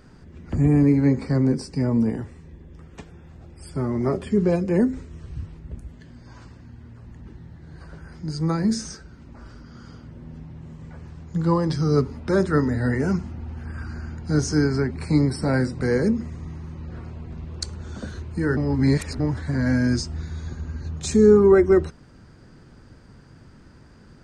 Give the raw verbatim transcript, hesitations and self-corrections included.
And even cabinets down there. So not too bad there. It's nice. Go into the bedroom area. This is a king size bed. Your vehicle has two regular